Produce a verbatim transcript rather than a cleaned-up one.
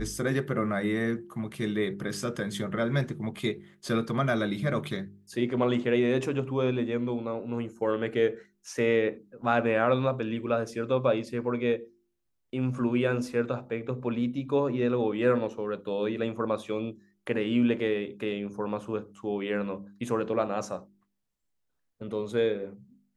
estrella, pero nadie como que le presta atención realmente, como que se lo toman a la ligera o qué. Sí, que más ligera. Y de hecho yo estuve leyendo una, unos informes que se banearon las películas de ciertos países porque influían ciertos aspectos políticos y del gobierno sobre todo, y la información creíble que, que informa su, su gobierno, y sobre todo la NASA. Entonces,